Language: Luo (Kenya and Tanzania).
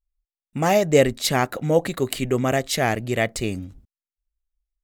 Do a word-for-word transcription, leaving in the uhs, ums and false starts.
Mae dher chak maokiko kido marachar gi rateng'.